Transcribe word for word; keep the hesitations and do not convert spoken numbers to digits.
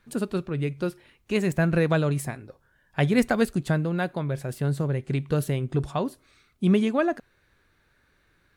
muchos otros proyectos que se están revalorizando. Ayer estaba escuchando una conversación sobre criptos en Clubhouse y me llegó a la